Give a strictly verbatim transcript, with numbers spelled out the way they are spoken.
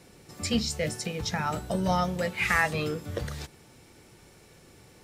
teach this to your child, along with having